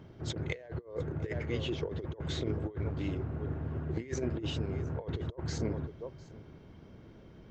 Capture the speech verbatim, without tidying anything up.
Zum Ärger der griechisch-orthodoxen wurden die wesentlichen orthodoxen